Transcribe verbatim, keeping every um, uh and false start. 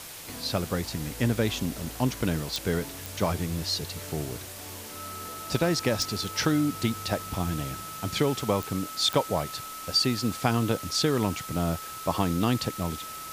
celebrating the innovation and entrepreneurial spirit driving this city forward. Today's guest is a true deep tech pioneer. I'm thrilled to welcome Scott White, a seasoned founder and serial entrepreneur behind Nine Technology.